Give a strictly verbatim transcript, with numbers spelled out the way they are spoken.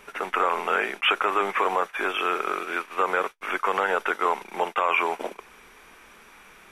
centralnej przekazał informację, że jest zamiar wykonania tego montażu